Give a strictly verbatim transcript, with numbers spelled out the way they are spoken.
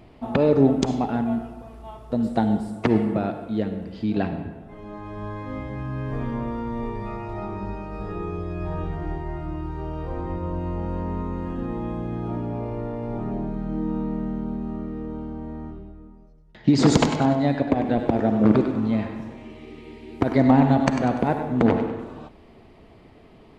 perumpamaan tentang domba yang hilang. Yesus bertanya kepada para muridnya, bagaimana pendapatmu?